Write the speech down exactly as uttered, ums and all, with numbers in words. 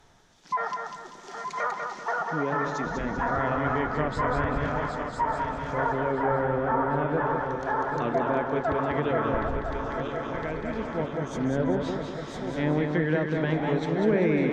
Yeah, this is bank. Alright, I'm gonna get across the bank now. Walk over and have it. I'll get back with you when I get over there. Alright guys, we just walked through some levels, and we figured out the bank was way